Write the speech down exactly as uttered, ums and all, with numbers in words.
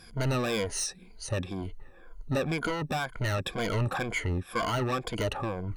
"Menelaus," said he, "let me go back now to my own country, for I want to get home."